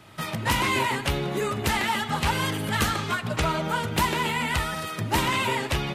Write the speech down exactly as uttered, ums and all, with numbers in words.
Man, you never heard it sound like a rubber band. Man,